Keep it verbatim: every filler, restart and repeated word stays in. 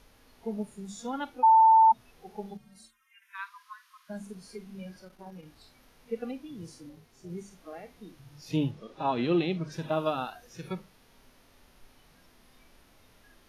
como funciona a produção ou como funciona o mercado com a importância dos segmentos atualmente. Porque também tem isso, né? Se reciclar é aqui. Sim, total. E eu lembro que você tava... Você foi...